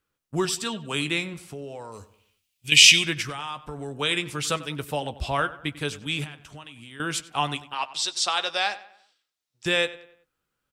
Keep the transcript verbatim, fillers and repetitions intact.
we're still waiting for the shoe to drop, or we're waiting for something to fall apart because we had twenty years on the opposite side of that, that